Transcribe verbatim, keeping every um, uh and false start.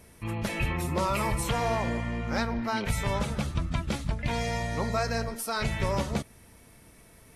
Ma non so e non penso, non vedo e non sento,